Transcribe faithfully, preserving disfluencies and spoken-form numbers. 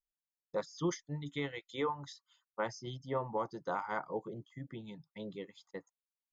Das zuständige Regierungspräsidium wurde daher auch in Tübingen eingerichtet.